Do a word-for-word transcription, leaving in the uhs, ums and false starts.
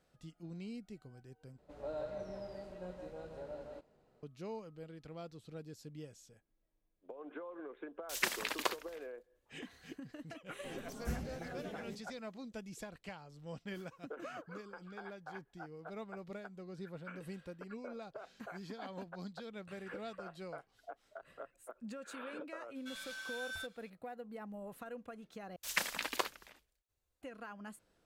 uniti, come detto in Joe, e ben ritrovato su Radio S B S. Buongiorno, simpatico, tutto bene? Spero che non ci sia una punta di sarcasmo nella, nel, nell'aggettivo, però me lo prendo così facendo finta di nulla. Dicevamo buongiorno e ben ritrovato Joe. Joe ci venga in soccorso, perché qua dobbiamo fare un po' di chiarezza. Terrà una